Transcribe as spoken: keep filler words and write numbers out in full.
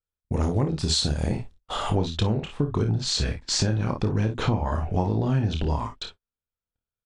What I wanted to say was, don't for goodness sake send out the red car while the line is blocked.